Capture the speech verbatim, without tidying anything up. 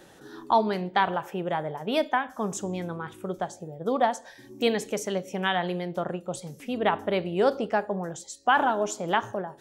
Aumentar la fibra de la dieta, consumiendo más frutas y verduras. Tienes que seleccionar alimentos ricos en fibra prebiótica como los espárragos, el ajo, la